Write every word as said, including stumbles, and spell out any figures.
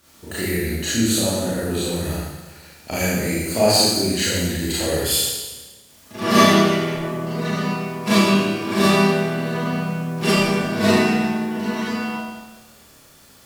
located in Tucson, Arizona. I am a classically trained guitarist.